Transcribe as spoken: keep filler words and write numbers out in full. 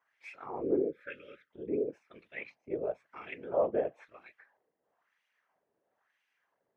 Samen verläuft links und rechts jeweils ein Lorbeerzweig.